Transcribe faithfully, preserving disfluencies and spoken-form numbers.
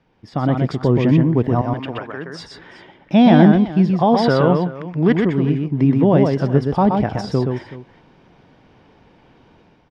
Sonic, Sonic Explosion, Explosion with Elemental Records. And he's, he's also literally the voice of this podcast. So